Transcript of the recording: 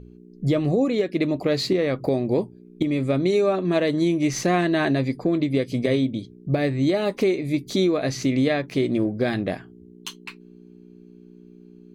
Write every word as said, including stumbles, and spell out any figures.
Jamhuri ya Kidemokrasia ya Kongo imevamiwa mara nyingi sana na vikundi vya kigaidi, baadhi yake vikiwa asili yake ni Uganda.